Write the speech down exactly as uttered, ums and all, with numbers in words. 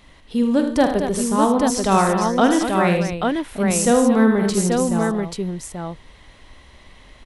He looked up at the solemn stars, unafraid, unafraid, and so murmured to himself,